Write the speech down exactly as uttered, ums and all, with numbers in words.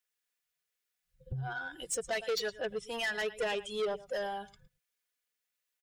Uh, it's a package of everything. I like the idea of the